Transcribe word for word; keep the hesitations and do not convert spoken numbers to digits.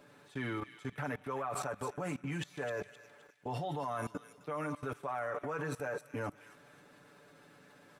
to to kind of go outside. But wait, you said, well, hold on, thrown into the fire. What is that? You know,